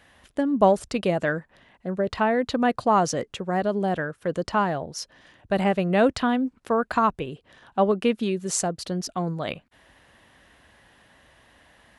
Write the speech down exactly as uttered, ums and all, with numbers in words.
them both together and retired to my closet to write a letter for the tiles, but having no time for a copy, I will give you the substance only.